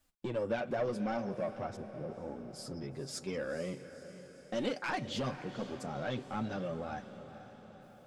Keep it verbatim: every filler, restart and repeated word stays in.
you know, that that was my whole thought process. Like, oh, it's gonna be a good scare, right? And it, I jumped a couple times. I, I'm not gonna lie.